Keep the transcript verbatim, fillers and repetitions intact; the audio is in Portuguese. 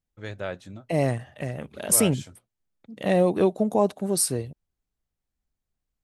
na verdade, né? O É, é, que tu assim, acha? é, eu, eu concordo com você.